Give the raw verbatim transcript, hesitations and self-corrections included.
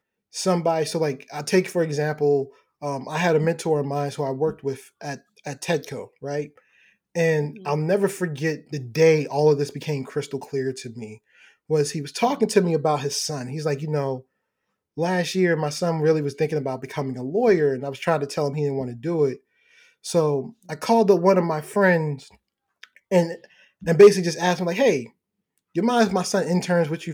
somebody. So like I take, for example, um, I had a mentor of mine who I worked with at, at TEDCO, right? And mm-hmm. I'll never forget the day all of this became crystal clear to me was he was talking to me about his son. He's like, you know, last year my son really was thinking about becoming a lawyer, and I was trying to tell him he didn't want to do it. So I called up one of my friends and and basically just asked him like, hey, you mind if my son interns with you